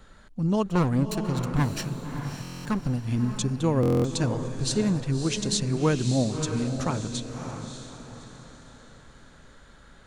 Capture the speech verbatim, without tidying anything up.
When Lord Loring took his departure, I accompanied him to the door of the hotel, perceiving that he wished to say a word more to me in private.